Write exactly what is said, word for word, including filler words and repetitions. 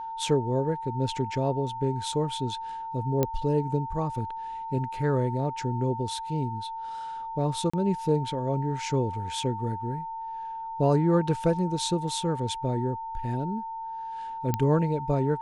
Sir Warwick and Mister Jobbles being sources of more plague than profit in carrying out your noble schemes, while so many things are on your shoulders, Sir Gregory, while you are defending the civil service by your pen, adorning it by your